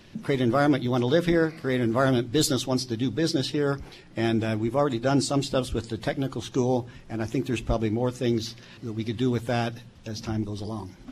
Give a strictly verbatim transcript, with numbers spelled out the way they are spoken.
Create an environment you want to live here, create an environment business wants to do business here, and uh, we've already done some steps with the technical school, and I think there's probably more things that we could do with that as time goes along.